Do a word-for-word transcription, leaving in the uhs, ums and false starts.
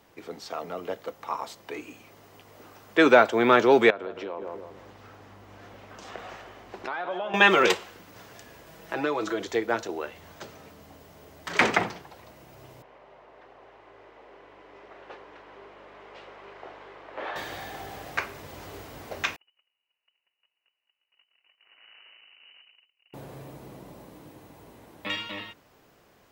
Even so, now let the past be. Do that, and we might all be out of a job. I have a long memory, and no one's going to take that away.